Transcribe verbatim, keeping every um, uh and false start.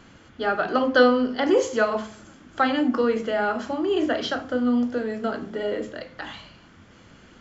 yeah but long term at least your final goal is there ah for me it's like short term long term is not there it's like